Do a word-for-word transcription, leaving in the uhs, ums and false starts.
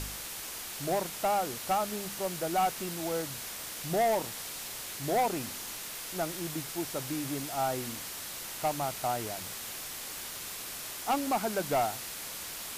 Mortal, coming from the Latin word mors, moris, nang ibig po sabihin ay kamatayan. Ang mahalaga,